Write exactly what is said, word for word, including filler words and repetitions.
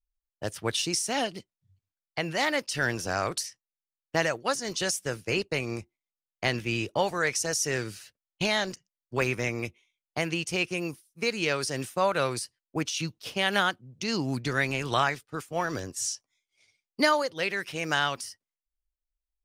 That's what she said. And then it turns out that it wasn't just the vaping and the over excessive hand waving and the taking videos and photos, which you cannot do during a live performance. No, it later came out